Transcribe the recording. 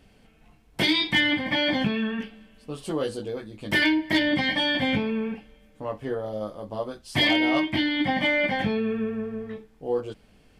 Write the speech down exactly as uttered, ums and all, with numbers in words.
So there's two ways to do it. You can come up here uh, above it, slide up, or just